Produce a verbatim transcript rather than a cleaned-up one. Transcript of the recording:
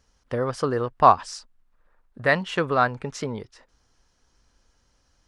There was a little pause. Then Chauvelin continued.